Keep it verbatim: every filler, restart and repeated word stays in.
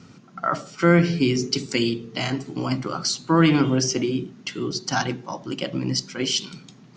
After his defeat, Dent went to Oxford University to study public administration.